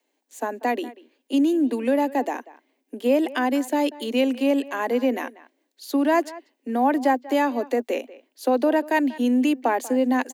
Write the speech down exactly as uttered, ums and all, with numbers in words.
ᱥᱟᱱᱛᱟᱲᱤ ᱤᱧᱤᱧ ᱫᱩᱞᱟᱹᱲ ᱟᱠᱟᱫᱟ ᱜᱮᱞ ᱟᱨᱮ ᱥᱟᱭ ᱤᱨᱟᱹᱞ ᱜᱮᱞ ᱟᱨᱮ ᱨᱮᱱᱟᱜ ᱥᱩᱨᱟᱡᱽ ᱱᱚᱲᱡᱟᱛᱭᱟ ᱦᱚᱛᱮᱛᱮ ᱥᱚᱫᱚᱨ ᱟᱠᱟᱱ ᱦᱤᱱᱫᱤ ᱯᱟᱹᱨᱥᱤ ᱨᱮᱱᱟᱜ